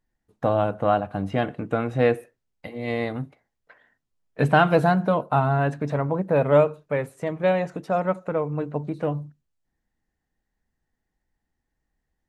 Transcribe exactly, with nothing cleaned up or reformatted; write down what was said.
toda, toda la canción. Entonces, em, estaba empezando a escuchar un poquito de rock, pues siempre había escuchado rock, pero muy poquito.